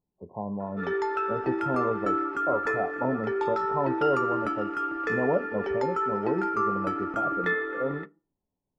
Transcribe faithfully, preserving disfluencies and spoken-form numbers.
the timeline. That's just kind of like, oh crap moments, but Colin Farrell's the one that's like, you know what, no panic, no worries, we're going to make this happen, and